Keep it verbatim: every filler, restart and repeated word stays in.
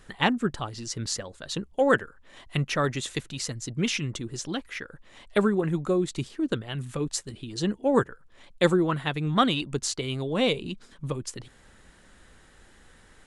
advertises himself as an orator and charges fifty cents admission to his lecture. Everyone who goes to hear the man votes that he is an orator. Everyone having money but staying away votes that he